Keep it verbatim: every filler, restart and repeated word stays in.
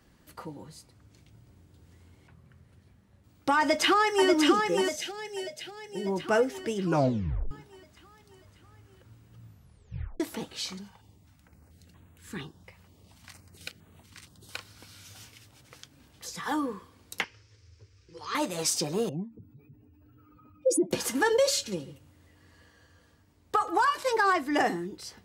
caused. By the time you read this, we will both be long. Affection, Frank. So, why they're still in is a bit of a mystery. But one thing I've learned